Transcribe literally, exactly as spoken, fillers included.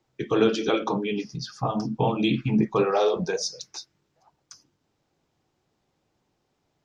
ecological communities found only in the Colorado Desert.